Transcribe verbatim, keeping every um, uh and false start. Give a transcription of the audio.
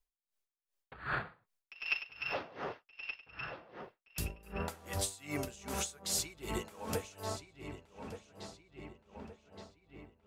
It seems you've succeeded in your mission.